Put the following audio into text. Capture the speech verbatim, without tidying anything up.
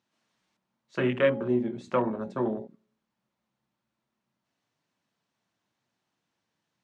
So you don't believe it was stolen at all?